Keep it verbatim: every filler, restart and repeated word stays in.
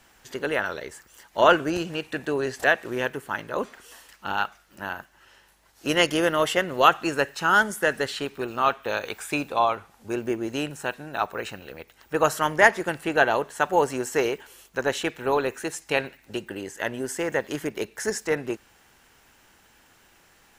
statistically analyze. All we need to do is that we have to find out uh, uh, in a given ocean what is the chance that the ship will not uh, exceed or will be within certain operation limit, because from that you can figure out, suppose you say that the ship roll exceeds ten degrees and you say that if it exceeds ten degrees